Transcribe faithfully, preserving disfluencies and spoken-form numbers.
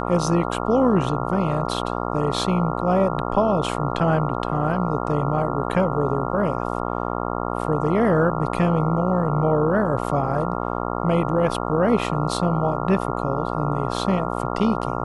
As the explorers advanced, they seemed glad to pause from time to time that they might recover their breath, for the air, becoming more and more rarefied, made respiration somewhat difficult and the ascent fatiguing.